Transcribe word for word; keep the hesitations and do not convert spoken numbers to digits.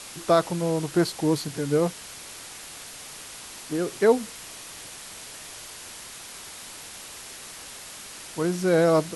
taco no, no pescoço, entendeu? Eu, eu, pois é, ela,